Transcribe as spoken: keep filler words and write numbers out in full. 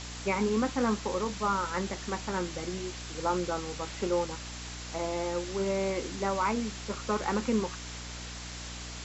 يعني مثلًا في أوروبا عندك مثلًا باريس ولندن وبرشلونة، آآ ولو عايز تختار أماكن مخ